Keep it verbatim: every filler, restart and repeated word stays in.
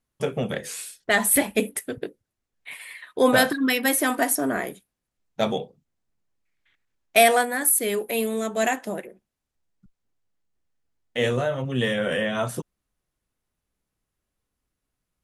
outra conversa. Tá certo. O meu Tá, também vai ser um personagem. tá bom. Ela nasceu em um laboratório. Ela é uma mulher, é